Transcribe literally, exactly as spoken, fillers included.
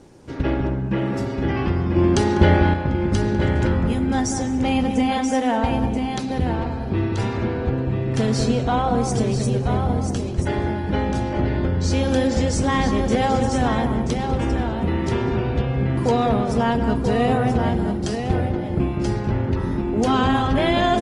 You must have made a damn good up, cause she always takes the always takes it. She looks just like the devil's daughter, quarrels like a bird, like a bird. Wild as